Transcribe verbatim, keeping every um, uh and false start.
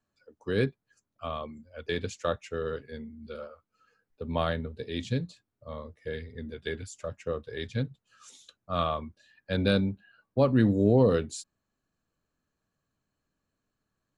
a grid, um, a data structure in the, the mind of the agent, okay, in the data structure of the agent. Um, and then what rewards